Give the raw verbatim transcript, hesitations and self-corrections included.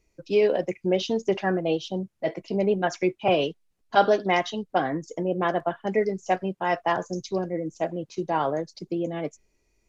review of the Commission's determination that the committee must repay public matching funds in the amount of one hundred seventy-five thousand two hundred seventy-two dollars to the United